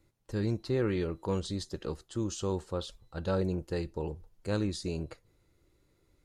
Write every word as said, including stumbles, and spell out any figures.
The interior consisted of two sofas, a dining table, galley sink.